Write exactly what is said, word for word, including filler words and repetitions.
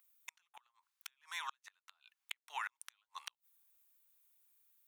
നീന്തൽക്കുളം തെളിമയുള്ള ജലത്താൽ എപ്പോഴും തിളങ്ങുന്നു.